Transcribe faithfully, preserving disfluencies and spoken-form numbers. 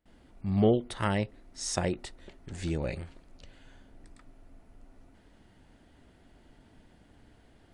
multi-site viewing.